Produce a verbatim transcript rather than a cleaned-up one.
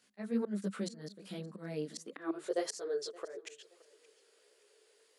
Every one of the prisoners became grave as the hour for their summons approached.